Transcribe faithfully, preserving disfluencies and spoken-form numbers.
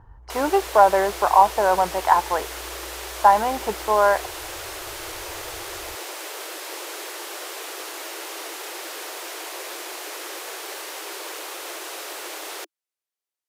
Two of his brothers were also Olympic athletes, Simon Kitzbühel